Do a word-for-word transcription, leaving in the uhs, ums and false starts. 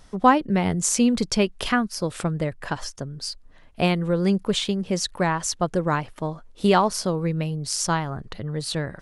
white man seemed to take counsel from their customs, and relinquishing his grasp of the rifle, he also remained silent and reserved.